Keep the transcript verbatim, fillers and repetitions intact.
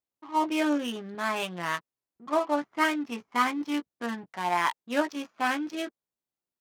ほ病院前がごごさんじさんじゅっぷんからよじさんじゅっぷん